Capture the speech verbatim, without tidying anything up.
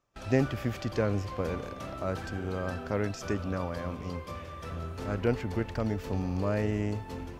Then to fifty tons uh, to uh, current stage now I am in. I don't regret coming from my